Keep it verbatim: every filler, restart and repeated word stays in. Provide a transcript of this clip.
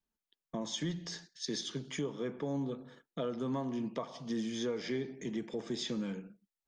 Ensuite, ces structures répondent à la demande d'une partie des usagers et des professionnels.